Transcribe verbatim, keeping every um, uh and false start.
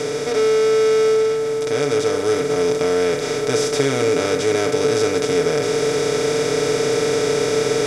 And there's our route. Alright, this tune, uh, June Apple, is in the key of A.